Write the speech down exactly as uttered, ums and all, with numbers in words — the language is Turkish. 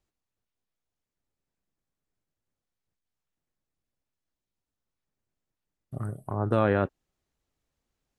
Ada hayat.